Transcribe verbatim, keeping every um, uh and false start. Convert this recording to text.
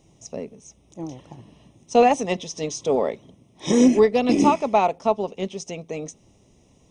Las Vegas. Oh, okay. So that's an interesting story. We're going to talk about a couple of interesting things